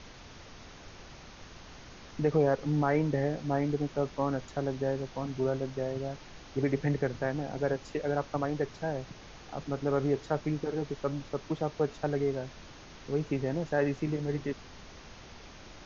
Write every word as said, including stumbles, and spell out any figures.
देखो यार, माइंड है, माइंड में कब कौन अच्छा लग जाएगा कौन बुरा लग जाएगा, ये भी डिपेंड करता है ना। अगर अच्छे अगर आपका माइंड अच्छा है, आप मतलब अभी अच्छा फील कर रहे हो, तो सब सब कुछ आपको अच्छा लगेगा। वही चीज है ना, शायद इसीलिए मेडिटेशन।